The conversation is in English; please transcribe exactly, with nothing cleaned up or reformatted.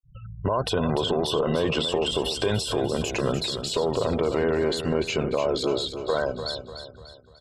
Martin was also a major source of stencil instruments sold under various merchandisers' brands.